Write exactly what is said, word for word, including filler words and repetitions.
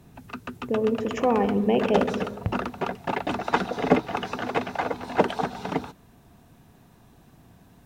Going to try and make it.